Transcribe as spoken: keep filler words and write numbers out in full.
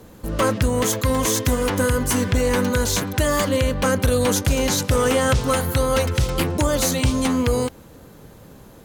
Подушку, что там тебе нашептали подружки, что я плохой и больше не нужен.